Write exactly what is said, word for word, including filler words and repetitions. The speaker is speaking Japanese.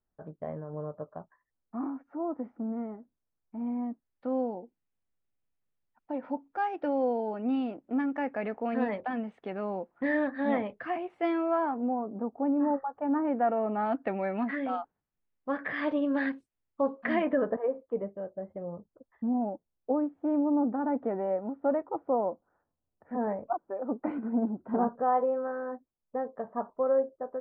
みたいなものとか。あ、そうですね。えーっと、やっぱり北海道に何回か旅行に行はい。ったんですけど、あー、もうはい。海鮮はもうどこにも負けないだろうなって思いましはい。た。わかります。北はい。海道大好きです、私も。もう美味しいものだらけで、もうそれこそ太りはい。ます、北海道に行ったら。わかります。なんか札幌行った